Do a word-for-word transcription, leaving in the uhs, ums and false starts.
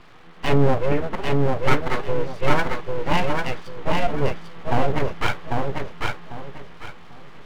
en noviembre, en noviembre, iniciar la experiencia.